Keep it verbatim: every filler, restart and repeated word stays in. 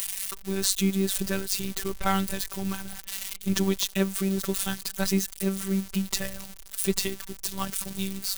with a studious fidelity to a parenthetical manner, into which every little fact, that is, every detail, fitted with delightful ease.